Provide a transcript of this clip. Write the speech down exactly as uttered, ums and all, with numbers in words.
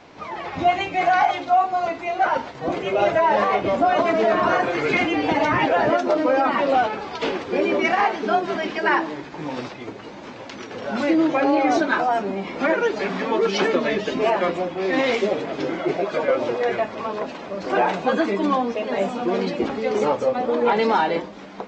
Я не граю дома пилат. Не выбирали, не выбирали дома пилат. Мы помешаны. Animale.